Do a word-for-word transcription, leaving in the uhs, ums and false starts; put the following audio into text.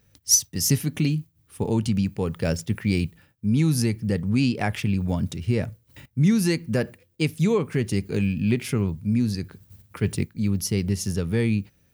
specifically for O T B Podcast to create music that we actually want to hear. Music that, if you're a critic, a literal music critic, you would say this is a very